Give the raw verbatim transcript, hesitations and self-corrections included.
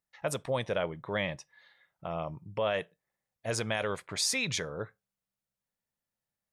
That's a point that I would grant. Um, but as a matter of procedure,